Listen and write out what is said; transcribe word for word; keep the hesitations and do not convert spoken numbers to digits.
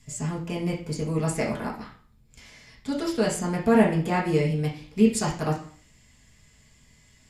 hankkeen nettisivuilla seuraavaa. Tutustuessamme paremmin kävijöihimme lipsahtavat